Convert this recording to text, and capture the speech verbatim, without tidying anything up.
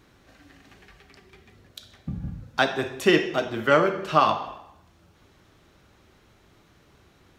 At the tip, at the very top,